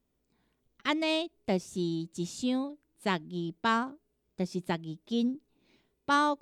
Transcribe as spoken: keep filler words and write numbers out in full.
安尼就是一箱十二包，就是十二斤，包